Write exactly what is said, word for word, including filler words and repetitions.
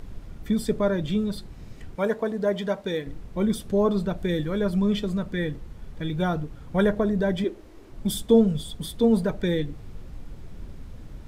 Fios separadinhos. Olha a qualidade da pele. Olha os poros da pele. Olha as manchas na pele. Tá ligado? Olha a qualidade, os tons, os tons da pele.